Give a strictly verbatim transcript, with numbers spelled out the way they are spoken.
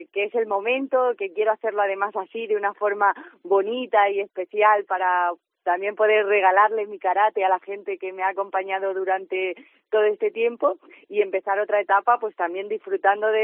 que es el momento, que quiero hacerlo además así, de una forma bonita y especial para también poder regalarle mi karate a la gente que me ha acompañado durante todo este tiempo y empezar otra etapa pues también disfrutando de